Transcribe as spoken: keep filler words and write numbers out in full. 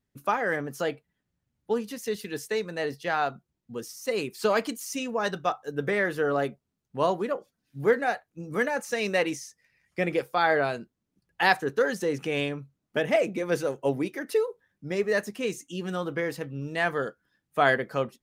fire him. It's like, well, he just issued a statement that his job was safe. So I could see why the the Bears are like, well, we don't, we're not, we're not saying that he's going to get fired on after Thursday's game, but hey, give us a, a week or two. Maybe that's the case, even though the Bears have never fired a coach